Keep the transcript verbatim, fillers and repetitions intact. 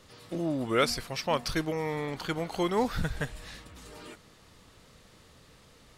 Ouh, bah là c'est franchement un très bon, très bon chrono.